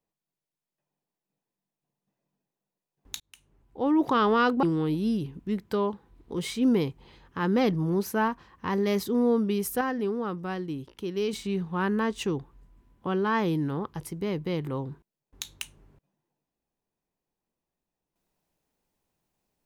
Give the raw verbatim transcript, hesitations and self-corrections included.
Orúkọ àwọn agbábọ́ọ̀lù wọ̀nyí: Victor Osimhen, Ahmed Musa, Alex Iwobi, Sterling Nwabali, Kelechi Iheanacho, Ola Aina àti bẹ́ẹ̀ bẹ́ẹ̀ lọ.